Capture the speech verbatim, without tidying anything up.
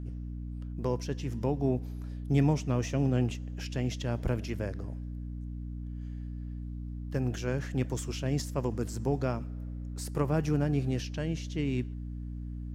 bo przeciw Bogu nie można osiągnąć szczęścia prawdziwego. Ten grzech nieposłuszeństwa wobec Boga sprowadził na nich nieszczęście i